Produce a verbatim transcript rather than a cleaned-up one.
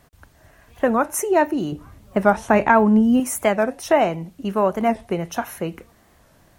Rhyngot ti a fi efallai awn ni i eisteddfod y trên i fod yn erbyn y traffig.